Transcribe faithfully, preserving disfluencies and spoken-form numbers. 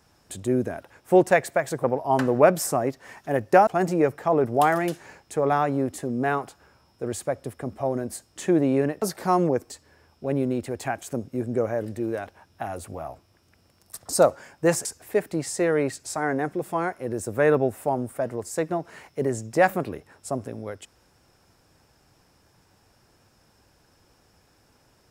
to do that. Full-text specs are available on the website, and it does plenty of colored wiring to allow you to mount the respective components to the unit. It does come with, when you need to attach them, you can go ahead and do that as well. So this fifty series Siren amplifier, it is available from Federal Signal. It is definitely something which